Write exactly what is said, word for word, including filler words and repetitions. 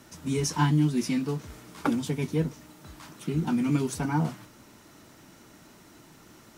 diez años diciendo, yo no sé qué quiero, ¿sí? A mí no me gusta nada.